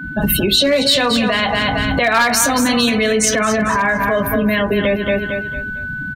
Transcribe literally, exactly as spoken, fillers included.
the future. It showed me that, that there are so many really strong and powerful female leaders